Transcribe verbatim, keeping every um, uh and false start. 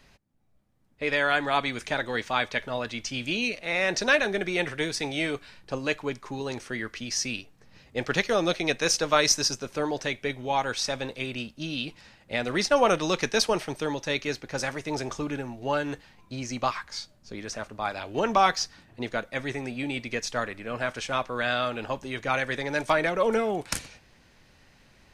Hey there, I'm Robbie with Category five Technology T V, and tonight I'm going to be introducing you to liquid cooling for your P C. In particular, I'm looking at this device. This is the Thermaltake Big Water seven eighty E, and the reason I wanted to look at this one from Thermaltake is because everything's included in one easy box. So you just have to buy that one box, and you've got everything that you need to get started. You don't have to shop around and hope that you've got everything and then find out, oh no,